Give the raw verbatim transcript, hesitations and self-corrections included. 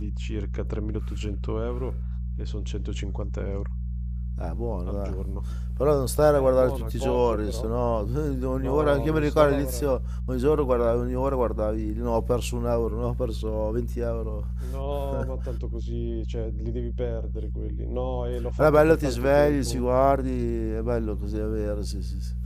di circa tremilaottocento euro e sono centocinquanta euro. Eh, buono, al dai. Giorno. Però non stare a guardare buono, tutti i giorni, se no ogni no, ora, anche io mi ricordo all'inizio, ogni giorno guardavi, ogni ora guardavi, no, ho perso un euro, no, ho perso venti euro. No, ma tanto così, cioè, li devi perdere quelli. No, e lo fai. È bello, ti svegli, ci guardi, è bello così avere, sì, sì, sì.